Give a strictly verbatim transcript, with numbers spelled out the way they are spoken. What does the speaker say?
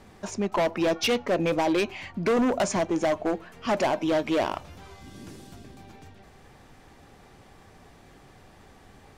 में कॉपियां चेक करने वाले दोनों असातिज़ा को हटा दिया गया।